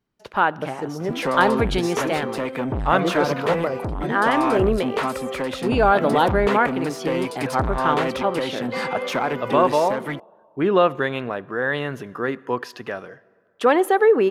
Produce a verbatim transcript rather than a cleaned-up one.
Podcast. I'm Virginia Stanley. I'm Travis Coleman. And I'm Lainey Mays. We are the library marketing team at HarperCollins Publishers. Above all, we love bringing librarians and great books together. Join us every week